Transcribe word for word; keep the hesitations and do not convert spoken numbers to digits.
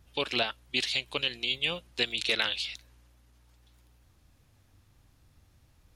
por la "Virgen con el Niño" de Miguel Ángel.